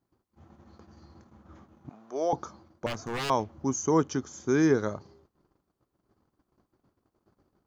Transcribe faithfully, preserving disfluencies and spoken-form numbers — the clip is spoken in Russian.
Бог послал кусочек сыра.